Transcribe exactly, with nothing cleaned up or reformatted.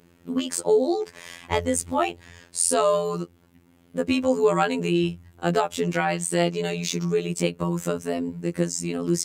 weeks old at this point. So the people who are running the adoption drive said, you know, you should really take both of them because, you know, Lucy